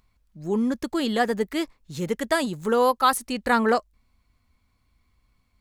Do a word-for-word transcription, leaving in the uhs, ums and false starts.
ஒண்ணுத்துக்கும் இல்லாததுக்கு எதுக்குத்தான் இவ்ளோ காசு தீட்டுறாங்களோ?